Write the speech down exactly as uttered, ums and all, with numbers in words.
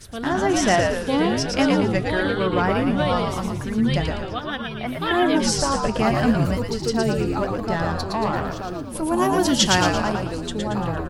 As I said, Florence and the vicar were riding along on the green meadow, and I will stop again a moment to tell you what the downs are. For when I was a child, I used to wonder,